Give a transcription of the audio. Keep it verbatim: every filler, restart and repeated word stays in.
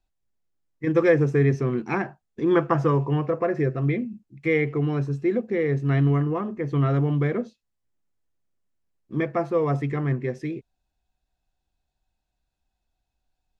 Siento que esas series son... Ah, y me pasó con otra parecida también, que como de ese estilo, que es nueve uno uno, que es una de bomberos. Me pasó básicamente así.